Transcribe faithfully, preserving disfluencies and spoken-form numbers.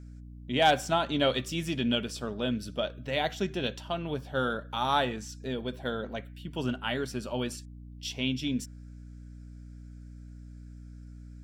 Yeah, it's not, you know, it's easy to notice her limbs, but they actually did a ton with her eyes, uh, with her, like, pupils and irises always changing